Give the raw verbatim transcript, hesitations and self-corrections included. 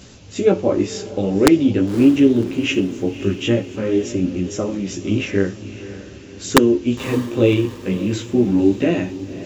Singapore is already the major location for project financing in Southeast Asia, so it can play a useful role there.